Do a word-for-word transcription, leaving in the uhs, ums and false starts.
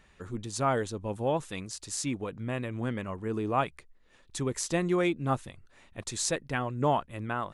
or who desires above all things to see what men and women are really like, to extenuate nothing, and to set down naught in malice.